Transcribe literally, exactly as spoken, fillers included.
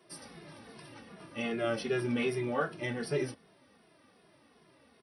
And uh, she does amazing work, and her site is